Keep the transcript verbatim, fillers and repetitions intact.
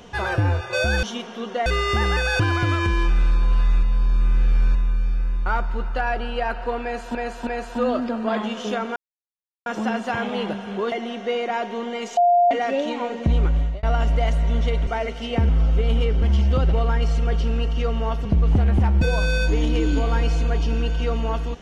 Para hoje tudo é. A putaria começou, começou. Pode chamar nossas amigas. Hoje é liberado nesse olha aqui no clima. Elas descem de um jeito bailequiano. Vem rebate toda, bolar em cima de mim que eu mostro. Tô nessa porra. Vem rebolar em cima de mim que eu mostro.